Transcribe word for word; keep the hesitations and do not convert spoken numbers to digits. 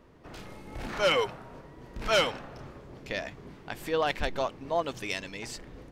Boom! Boom! Okay. I feel like I got none of the enemies,